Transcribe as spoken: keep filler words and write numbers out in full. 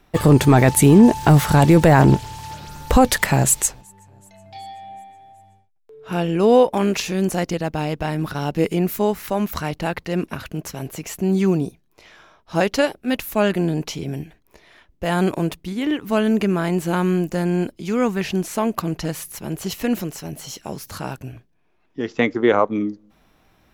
Hintergrundmagazin auf Radio Bern. Podcasts. Hallo und schön seid ihr dabei beim Rabe Info vom Freitag, dem achtundzwanzigsten Juni. Heute mit folgenden Themen. Bern und Biel wollen gemeinsam den Eurovision Song Contest zwanzig fünfundzwanzig austragen. Ja, ich denke, wir haben